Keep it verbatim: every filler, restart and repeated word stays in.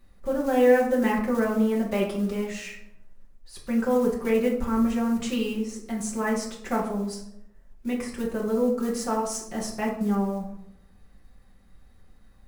Put a layer of the macaroni in a baking dish. Sprinkle with grated Parmesan cheese and sliced truffles, mixed with a little good sauce espagnole.